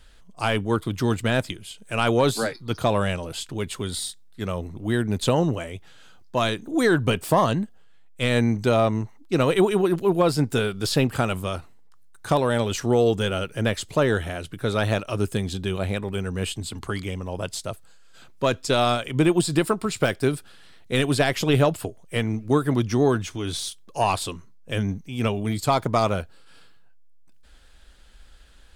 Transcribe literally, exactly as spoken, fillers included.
I worked with George Matthews, and I was right. the color analyst, which was, you know, weird in its own way, but weird but fun. And, um, you know, it, it, it wasn't the, the same kind of a color analyst role that a, an ex-player has, because I had other things to do. I handled intermissions and pregame and all that stuff. But uh, but it was a different perspective, and it was actually helpful. And working with George was awesome. And, you know, when you talk about a